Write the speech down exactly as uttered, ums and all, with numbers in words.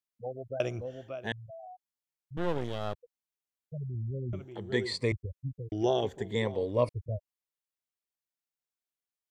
mobile betting, mobile betting, really, uh, really a big state that people love to gamble, love to bet.